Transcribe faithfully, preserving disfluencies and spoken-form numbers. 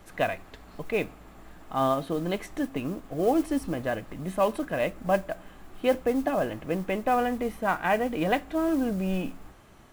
it's correct. Okay, uh, so the next thing, holes is majority, this is also correct, but here pentavalent, when pentavalent is uh, added, electron will be